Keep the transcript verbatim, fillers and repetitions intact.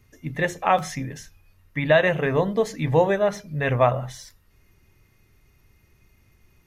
y tres ábsides, pilares redondos y bóvedas nervadas.